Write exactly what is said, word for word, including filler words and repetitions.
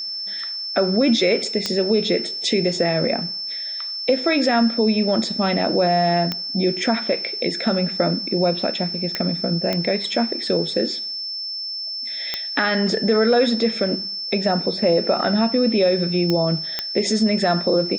a widget, this is a widget to this area. If, for example, you want to find out where your traffic is coming from, your website traffic is coming from, then go to traffic sources. And there are loads of different examples here, but I'm happy with the overview one. This is an example of the